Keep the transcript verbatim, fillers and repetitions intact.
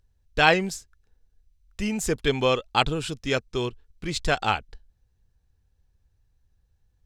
Times, তিন September আঠারোশো তিয়াত্তর, পৃষ্ঠা আট